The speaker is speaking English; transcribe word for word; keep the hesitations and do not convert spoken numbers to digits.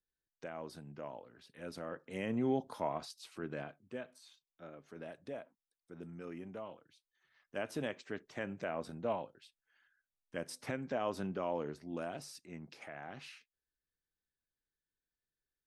thousand dollars as our annual costs for that debts, uh, for that debt, for the million dollars. That's an extra ten thousand dollars. That's ten thousand dollars less in cash